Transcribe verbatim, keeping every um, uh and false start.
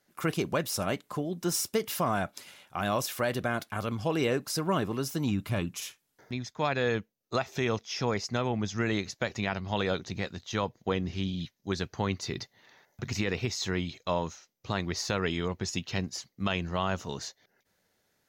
cricket website called the Spitfire. I asked Fred about Adam Hollioake's arrival as the new coach. He was quite a left field choice. No one was really expecting Adam Hollioake to get the job when he was appointed, because he had a history of playing with Surrey, who are obviously Kent's main rivals.